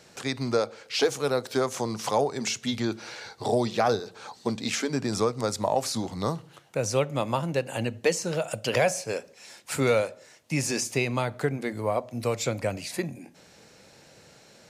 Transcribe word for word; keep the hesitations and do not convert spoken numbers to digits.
tretender Chefredakteur von Frau im Spiegel Royal. Und ich finde, den sollten wir jetzt mal aufsuchen, ne? Das sollten wir machen, denn eine bessere Adresse für dieses Thema können wir überhaupt in Deutschland gar nicht finden.